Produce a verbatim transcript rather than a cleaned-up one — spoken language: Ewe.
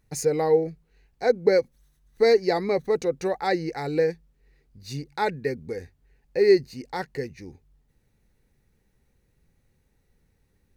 aselawo. Egbe ƒe yame ƒe tɔtrɔ ayi ale: dzi aɖe gbe, eye dzi ake dzo.